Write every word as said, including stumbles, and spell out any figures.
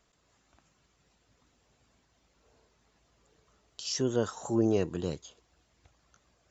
че за хуйня блядь